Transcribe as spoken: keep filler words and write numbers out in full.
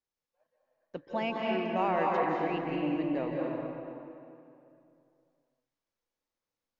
The plant grew large and green in the window.